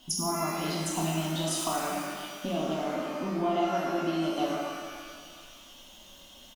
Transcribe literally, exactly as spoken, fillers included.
more and more patients coming in just for, you know, their whatever it would be that they're